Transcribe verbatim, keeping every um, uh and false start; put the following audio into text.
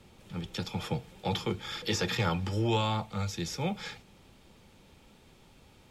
avec quatre enfants entre eux. Et ça crée un brouhaha incessant.